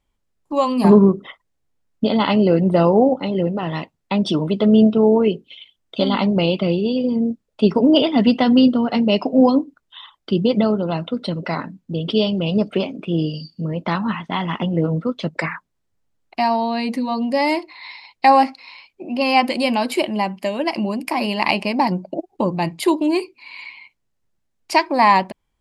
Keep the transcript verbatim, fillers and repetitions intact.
Thương nhở. Ừ, nghĩa là anh lớn giấu, anh lớn bảo là anh chỉ uống vitamin thôi. Thế là Ừ. anh bé thấy thì cũng nghĩ là vitamin thôi, anh bé cũng uống. Thì biết đâu được là thuốc trầm cảm. Đến khi anh bé nhập viện thì mới tá hỏa ra là anh lớn uống thuốc trầm cảm. Eo ơi thương thế. Eo ơi, nghe tự nhiên nói chuyện làm tớ lại muốn cày lại cái bản cũ của bản chung ấy. Chắc là